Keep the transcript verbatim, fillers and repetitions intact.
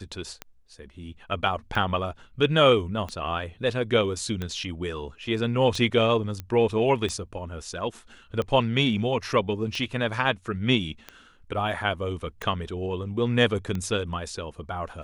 said he, about Pamela, but no, not I. Let her go as soon as she will. She is a naughty girl, and has brought all this upon herself, and upon me more trouble than she can have had from me. But I have overcome it all, and will never concern myself about her.